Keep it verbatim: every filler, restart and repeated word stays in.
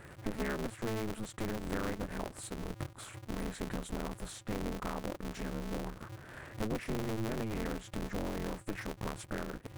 Began with dreams and still very good health, similar books, raising his mouth, a steaming goblet, and gin and water, and wishing you many years to enjoy your official prosperity.